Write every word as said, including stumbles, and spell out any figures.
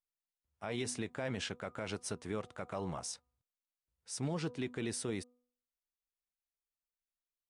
А если камешек окажется тверд, как алмаз? Сможет ли колесо из